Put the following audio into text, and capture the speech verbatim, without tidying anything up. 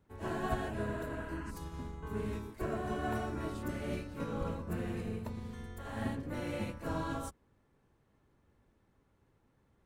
Ladders, with courage make your way, and may God's